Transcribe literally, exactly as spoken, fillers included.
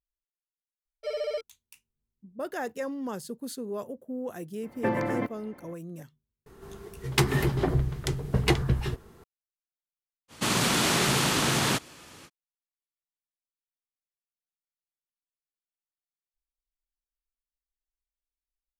Baƙaƙen masu kusurwa uku a gefe da gefen ƙawanya.